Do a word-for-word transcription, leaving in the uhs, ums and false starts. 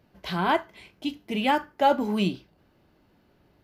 धात की क्रिया कब हुई?